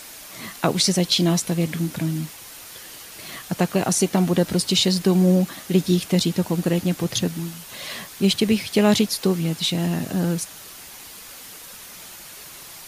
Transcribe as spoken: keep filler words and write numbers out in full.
A už se začíná stavět dům pro ně. A takhle asi tam bude prostě šest domů lidí, kteří to konkrétně potřebují. Ještě bych chtěla říct tu věc, že